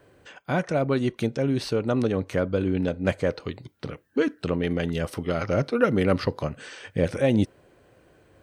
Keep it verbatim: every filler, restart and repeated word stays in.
Általában egyébként először nem nagyon kell belülned neked, hogy mit tudom én mennyien foglaltál. Hát remélem sokan. Érted? Ennyi